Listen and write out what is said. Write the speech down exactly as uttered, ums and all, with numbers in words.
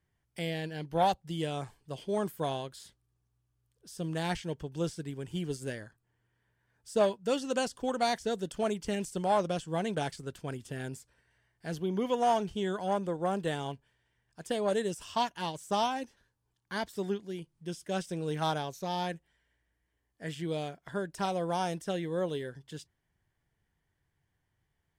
and, and brought the uh, the Horned Frogs some national publicity when he was there. So those are the best quarterbacks of the twenty tens. Some are the best running backs of the twenty tens. As we move along here on the rundown, I tell you what, it is hot outside. Absolutely disgustingly hot outside. As you uh, heard Tyler Ryan tell you earlier, just